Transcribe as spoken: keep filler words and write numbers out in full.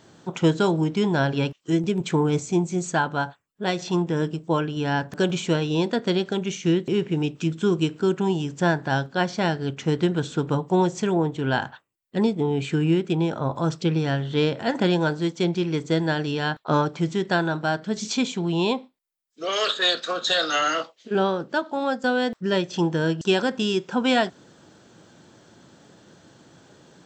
合作委员哪里啊？任成为新新沙巴。赖清德嘅管理啊，跟住宣言，但係咧跟住選預片面製作嘅各種議程，但家下嘅傳統不說吧，講嘅事換咗啦。安尼等於屬於啲呢，哦，澳大利亞嘅，安睇咧我最近啲例子哪里啊？哦，條最大南巴，拖起切書言。攞些拖車啦。咯，但講我就係賴清德，幾個啲特別啊。